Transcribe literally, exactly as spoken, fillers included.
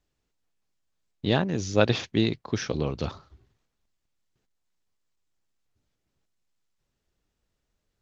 Yani zarif bir kuş olurdu.